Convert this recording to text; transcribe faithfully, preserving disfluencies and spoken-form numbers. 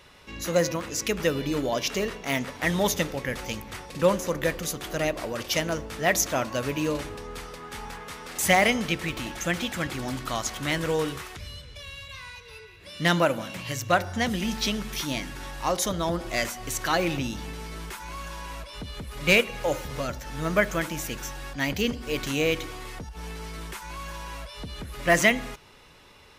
So guys, don't skip the video, watch till end, and most important thing, don't forget to subscribe our channel. Let's start the video. Serendipity twenty twenty-one cast main role. Number one. His birth name Lee Ching Thien, also known as Sky Lee. Date of birth November twenty-sixth, nineteen eighty-eight. Present